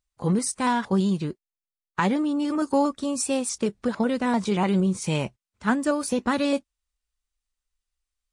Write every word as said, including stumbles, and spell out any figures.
コムスターホイール。アルミニウム合金製ステップホルダージュラルミン製、単造セパレート。